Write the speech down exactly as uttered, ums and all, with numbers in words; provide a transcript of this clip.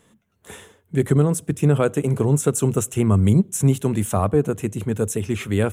Wir kümmern uns, Bettina, heute im Grundsatz um das Thema Mint, nicht um die Farbe. Da täte ich mir tatsächlich schwer,